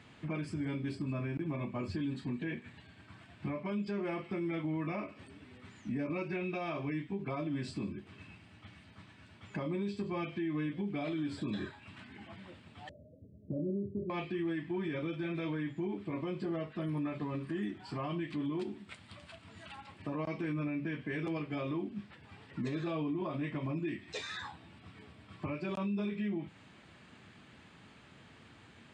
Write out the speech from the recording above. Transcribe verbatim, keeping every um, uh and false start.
పరిస్థితి కనిపిస్తుంది అనేది మనం పరిశీలించుకుంటే ప్రపంచవ్యాప్తంగా కూడా ఎర్ర జెండా వైపు గాలి వీస్తుంది, కమ్యూనిస్టు పార్టీ వైపు గాలి వీస్తుంది. కమ్యూనిస్టు పార్టీ వైపు, ఎర్ర జెండా వైపు ప్రపంచవ్యాప్తంగా ఉన్నటువంటి శ్రామికులు, తర్వాత ఏంటంటే పేద వర్గాలు, మేధావులు, అనేక మంది ప్రజలందరికీ